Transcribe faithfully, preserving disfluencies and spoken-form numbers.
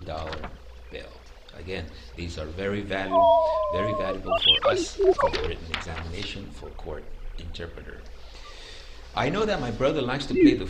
dollar bill. Again, these are very valuable, very valuable for us for the written examination for court interpreter. I know that my brother likes to play the